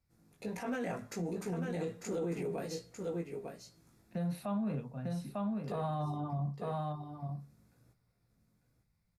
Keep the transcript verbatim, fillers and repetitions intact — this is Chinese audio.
跟他们俩住住那个住的位置有关系，住的位置有关系，跟方位有关系，方位啊啊。